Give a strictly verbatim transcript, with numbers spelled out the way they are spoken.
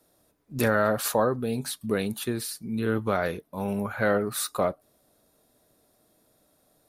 There are four bank branches nearby on Harlescott.